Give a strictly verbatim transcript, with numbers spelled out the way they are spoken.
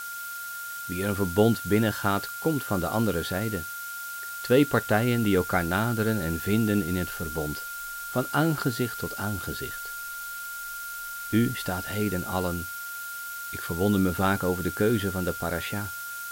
Wie een verbond binnengaat, komt van de andere zijde. Twee partijen die elkaar naderen en vinden in het verbond, van aangezicht tot aangezicht. U staat heden allen. Ik verwonder me vaak over de keuze van de parasha.